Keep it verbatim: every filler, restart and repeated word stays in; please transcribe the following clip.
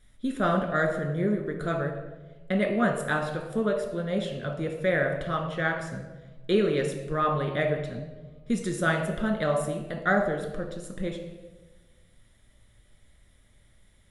He found Arthur nearly recovered, and at once asked a full explanation of the affair of Tom Jackson, alias Bromley Egerton, his designs upon Elsie, and Arthur's participation.